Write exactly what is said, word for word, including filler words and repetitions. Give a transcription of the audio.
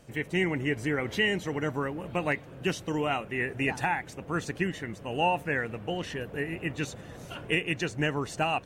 fifteen when he had zero chance or whatever it was, but like just throughout the the yeah. attacks, the persecutions, the lawfare, the bullshit, it, it just it, it just never stopped.